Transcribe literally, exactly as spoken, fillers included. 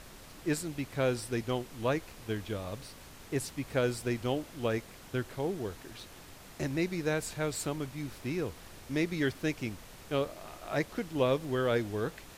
isn't because they don't like their jobs, it's because they don't like their coworkers. And maybe that's how some of you feel. Maybe you're thinking, you know, I could love where I work,